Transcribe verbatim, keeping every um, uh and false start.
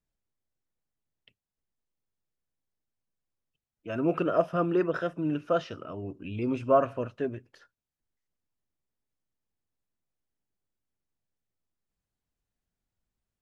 يعني ممكن افهم ليه بخاف من الفشل او ليه مش بعرف ارتبط.